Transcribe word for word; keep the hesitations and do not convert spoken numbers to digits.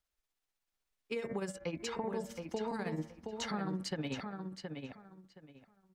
It was a total foreign term to me. Term to me. Term to me.